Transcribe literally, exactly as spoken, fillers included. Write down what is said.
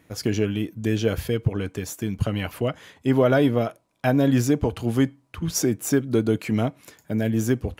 parce que je l'ai déjà fait pour le tester une première fois. Et voilà, il va analyser pour trouver tous ces types de documents, analyser pour